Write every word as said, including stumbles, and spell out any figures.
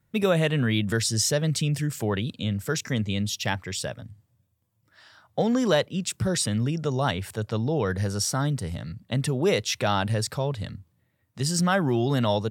Let me go ahead and read verses seventeen through forty in First Corinthians chapter seven. Only let each person lead the life that the Lord has assigned to him, and to which God has called him. This is my rule in all the